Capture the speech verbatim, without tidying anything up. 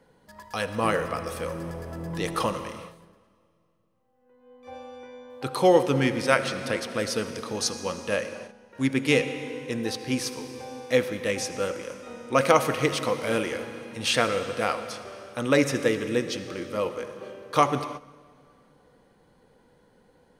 I admire about the film, the economy. The core of the movie's action takes place over the course of one day. We begin in this peaceful, everyday suburbia, like Alfred Hitchcock earlier in Shadow of a Doubt, and later David Lynch in Blue Velvet. Carpenter